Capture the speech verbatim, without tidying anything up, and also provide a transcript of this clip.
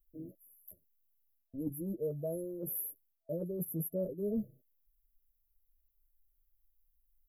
Would you advise others to start there?